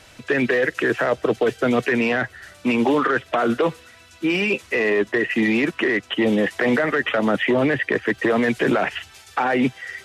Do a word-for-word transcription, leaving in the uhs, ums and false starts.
entender que esa propuesta no tenía ningún respaldo y eh, decidir que quienes tengan reclamaciones, que efectivamente las hay,